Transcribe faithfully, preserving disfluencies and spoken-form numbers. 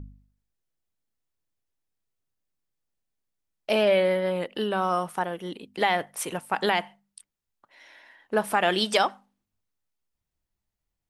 Eh, los faroli- la- sí, los, fa- la- los farolillos